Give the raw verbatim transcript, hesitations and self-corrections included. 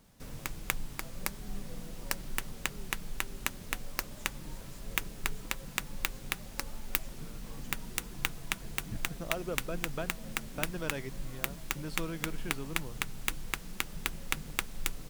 Harbiden ben de ben ben de merak ettim ya. Yine sonra görüşürüz, olur mu?